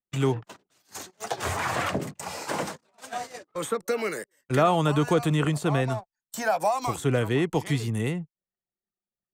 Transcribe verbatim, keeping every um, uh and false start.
Low. Là, on a de quoi tenir une semaine. Pour se laver, pour cuisiner.